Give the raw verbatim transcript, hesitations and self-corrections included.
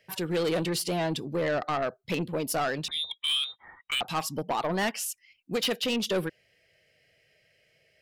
have to really understand where our pain points are in terms of possible bottlenecks, which have changed over